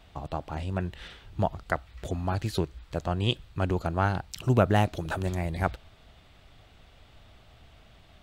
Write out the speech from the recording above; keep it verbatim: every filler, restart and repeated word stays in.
ต่อไปให้มันเหมาะกับผมมากที่สุดแต่ตอนนี้มาดูกันว่ารูปแบบแรกผมทำยังไงนะครับ